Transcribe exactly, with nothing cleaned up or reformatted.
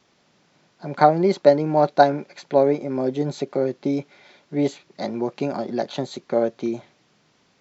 I'm currently spending more time exploring emerging security risks and working on election security